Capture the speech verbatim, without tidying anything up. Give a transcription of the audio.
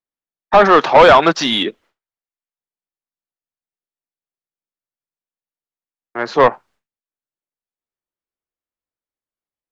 它是陶阳的记忆。没错。